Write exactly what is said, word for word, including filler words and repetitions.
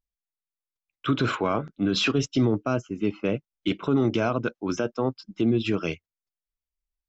Toutefois, ne surestimons pas ces effets et prenons garde aux attentes démesurées.